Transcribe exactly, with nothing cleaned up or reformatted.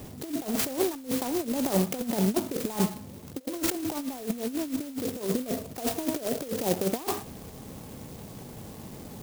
Trên tổng số năm mươi sáu nghìn lao động trong ngành mất việc làm. Để mưu sinh qua ngày, những nhân viên dịch vụ du lịch phải xoay trở từ chợ từ Grab.